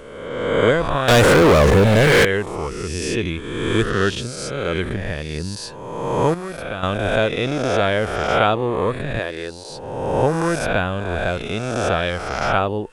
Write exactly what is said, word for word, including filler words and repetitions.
I farewell prepared for the city with merchants and other companions, homewards bound without any desire for travel or companions, homewards bound without any desire for travel